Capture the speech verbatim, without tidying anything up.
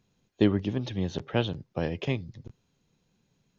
They were given to me as a present by a king.